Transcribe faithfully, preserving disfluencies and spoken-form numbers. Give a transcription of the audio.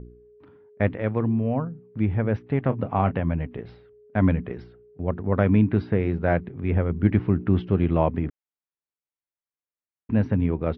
At Evermore, we have a state-of-the-art amenities. Amenities. What what I mean to say is that we have a beautiful two-story lobby, fitness and yoga